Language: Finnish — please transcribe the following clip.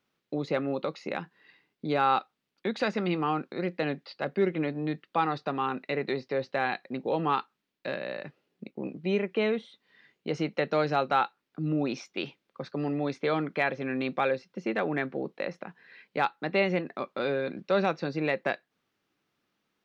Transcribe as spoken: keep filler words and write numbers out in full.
uusia muutoksia. Ja yksi asia, mihin mä oon yrittänyt tai pyrkinyt nyt panostamaan erityisesti, olisi tämä niin kuin oma äh, niin kuin virkeys ja sitten toisaalta muisti, koska mun muisti on kärsinyt niin paljon sitten siitä unen puutteesta. Ja mä teen sen, toisaalta se on silleen, että